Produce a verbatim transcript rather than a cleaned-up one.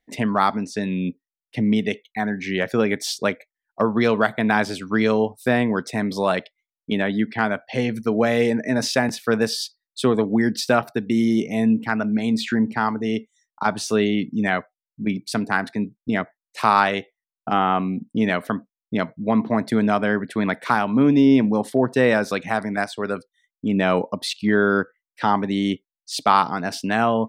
Tim Robinson comedic energy. I feel like it's like a real recognizes real thing where Tim's like, you know, you kind of paved the way in, in a sense for this sort of weird stuff to be in kind of mainstream comedy. Obviously, you know, we sometimes can, you know, tie, um, you know, from, you know, one point to another between like Kyle Mooney and Will Forte as like having that sort of, you know, obscure comedy spot on S N L.